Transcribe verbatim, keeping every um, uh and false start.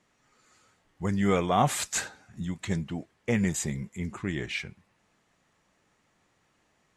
When you are loved, you can do anything in creation.